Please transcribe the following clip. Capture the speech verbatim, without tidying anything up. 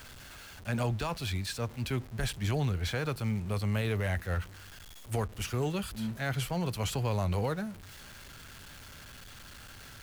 En ook dat is iets dat natuurlijk best bijzonder is. Hè? Dat, een, dat een medewerker wordt beschuldigd mm. ergens van. Dat was toch wel aan de orde.